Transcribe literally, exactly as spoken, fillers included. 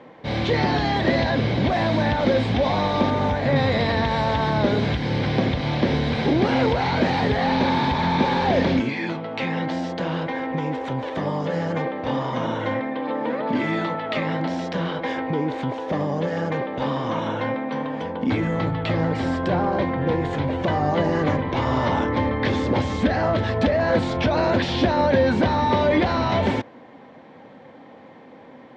Killing when will this war end? When will it end? You can't stop me from falling apart. You can't stop me from falling apart. You can't stop me from falling apart. 'Cause my self-destruction is all your